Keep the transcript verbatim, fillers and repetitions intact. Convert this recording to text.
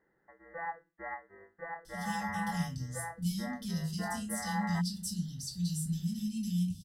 Here are candies. Then get a fifteen stem bunch of tulips for just nine ninety-nine.